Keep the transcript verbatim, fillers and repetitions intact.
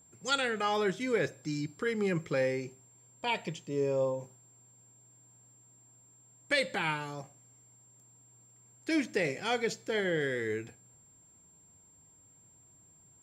one hundred dollars U S D, premium play, package deal, PayPal, Tuesday, August third.